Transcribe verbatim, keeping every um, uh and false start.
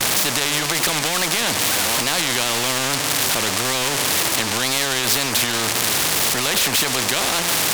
the day you become born again. Now you got to learn how to grow and bring areas into your relationship with God